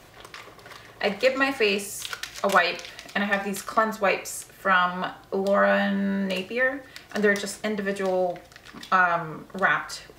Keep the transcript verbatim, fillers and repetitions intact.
I give my face a wipe, and I have these cleanse wipes from Lauren Napier, and they're just individual um, wrapped